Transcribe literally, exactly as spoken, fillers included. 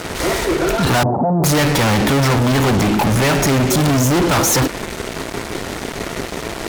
La Prandziaka est aujourd'hui redécouverte et utilisée par certains